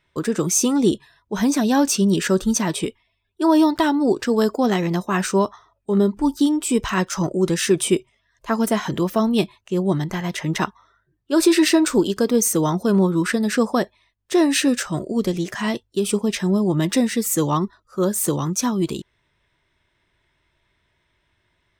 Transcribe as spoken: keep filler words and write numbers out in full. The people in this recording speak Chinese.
有这种心理，我很想邀请你收听下去，因为用大木这位过来人的话说，我们不应惧怕宠物的逝去，它会在很多方面给我们带来成长，尤其是身处一个对死亡讳莫如深的社会，正视宠物的离开，也许会成为我们正视死亡和死亡教育的一